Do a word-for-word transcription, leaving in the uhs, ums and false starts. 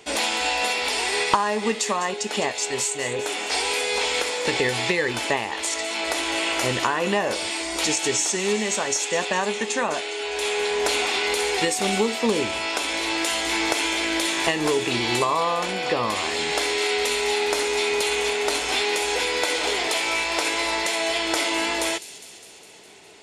I would try to catch this snake, but they're very fast. And I know, just as soon as I step out of the truck, this one will flee and will be long gone.